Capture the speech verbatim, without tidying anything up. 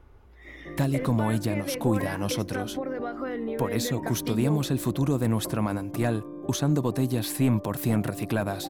tal y como ella nos cuida a nosotros. Por eso custodiamos el futuro de nuestro manantial usando botellas cien por cien recicladas,